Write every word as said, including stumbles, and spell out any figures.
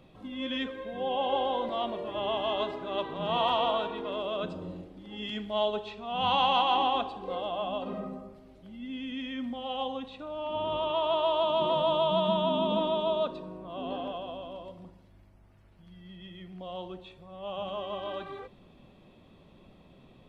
И легко нам разговаривать, и молчать нам, и молчать нам, и молчать.